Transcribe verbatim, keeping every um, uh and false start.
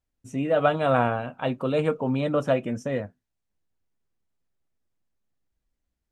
Enseguida van a la, al colegio comiéndose a quien sea.